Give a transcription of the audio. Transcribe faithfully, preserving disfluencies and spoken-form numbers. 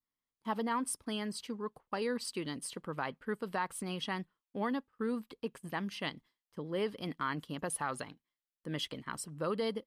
have announced plans to require students to provide proof of vaccination or an approved exemption to live in on-campus housing. The Michigan House voted